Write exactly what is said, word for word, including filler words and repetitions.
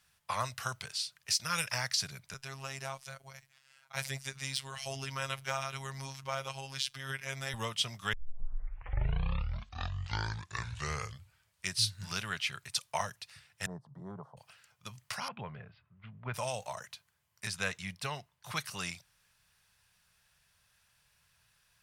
on purpose. It's not an accident that they're laid out that way. I think that these were holy men of God who were moved by the Holy Spirit, and they wrote some great... And then, and then it's mm-hmm. literature, it's art, and it's beautiful. The problem is, with all art, is that you don't quickly